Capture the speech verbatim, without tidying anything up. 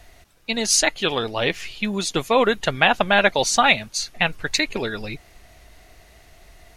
In his secular life he was devoted to mathematical science, and particularly